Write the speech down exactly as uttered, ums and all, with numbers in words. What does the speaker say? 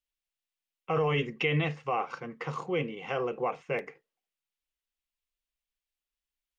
Yr oedd geneth fach yn cychwyn i hel y gwartheg.